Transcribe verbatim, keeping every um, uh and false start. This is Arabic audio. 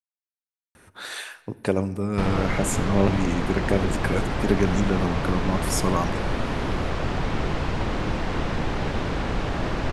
والكلام ده حاسس ان هو بي- بيرجع لي ذكريات كتيرة جميلة لما كنا بنقعد في الصالة عندنا.